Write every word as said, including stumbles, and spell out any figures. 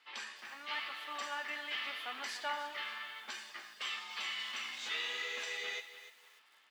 And like a fool I believed it from the start.